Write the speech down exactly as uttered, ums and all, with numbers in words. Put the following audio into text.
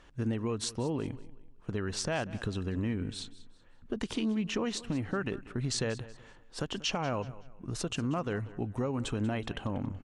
Then they rode slowly, for they were sad because of their news. But the king rejoiced when he heard it, for he said, "Such a child with such a mother will grow into a knight at home."